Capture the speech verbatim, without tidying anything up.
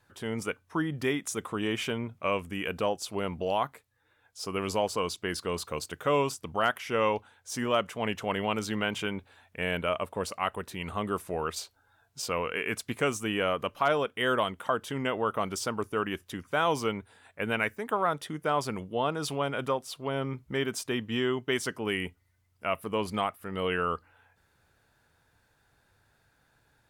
cartoons that predates the creation of the Adult Swim block. So there was also Space Ghost Coast to Coast, The Brak Show, Sealab twenty twenty-one, as you mentioned, and, uh, of course, Aqua Teen Hunger Force. So it's because the uh, the pilot aired on Cartoon Network on December thirtieth, two thousand, and then I think around two thousand one is when Adult Swim made its debut. Basically, uh, for those not familiar,